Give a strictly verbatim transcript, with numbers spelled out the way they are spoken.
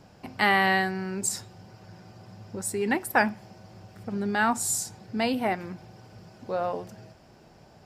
and we'll see you next time from the Mouse Mayhem world.